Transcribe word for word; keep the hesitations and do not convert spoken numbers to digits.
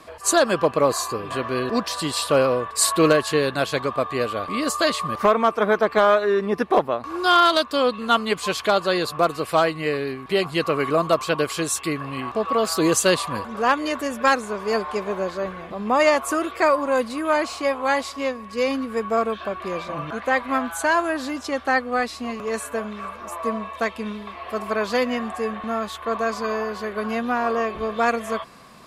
Chcemy po prostu, żeby uczcić to stulecie naszego papieża. I jesteśmy. Forma trochę taka y, nietypowa. No ale to nam nie przeszkadza, jest bardzo fajnie, pięknie to wygląda przede wszystkim i po prostu jesteśmy. Dla mnie to jest bardzo wielkie wydarzenie. Bo moja córka urodziła się właśnie w dzień wyboru papieża. I tak mam całe życie, tak właśnie jestem z tym takim pod wrażeniem tym, no szkoda, że, że go nie ma, ale go bardzo